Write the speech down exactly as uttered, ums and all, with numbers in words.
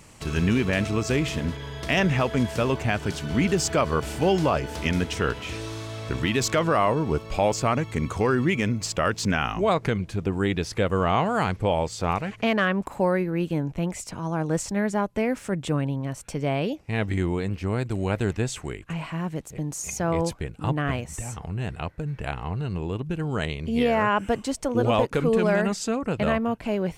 to the new evangelization, and helping fellow Catholics rediscover full life in the Church. The Rediscover Hour with Paul Sadek and Corey Regan starts now. Welcome to the Rediscover Hour. I'm Paul Sadek. And I'm Corey Regan. Thanks to all our listeners out there for joining us today. Have you enjoyed the weather this week? I have. It's been so nice. It's been up nice. and down and up and down and a little bit of rain here. Yeah, but just a little Welcome bit cooler. Welcome to Minnesota, though. And I'm okay with